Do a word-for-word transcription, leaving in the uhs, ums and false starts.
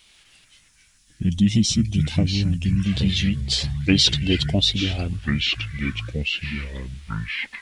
Le déficit de travaux en deux mille dix-huit risque d'être considérable.